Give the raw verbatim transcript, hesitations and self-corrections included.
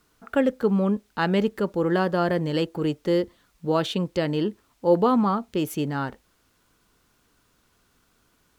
நாட்களுக்கு முன் அமெரிக்க பொருளாதார நிலை குறித்து வாஷிங்டனில் ஒபாமா பேசினார்.